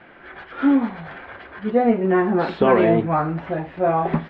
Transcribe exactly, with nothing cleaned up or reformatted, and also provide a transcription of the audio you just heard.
You don't even know how much Sorry. money we've won so far.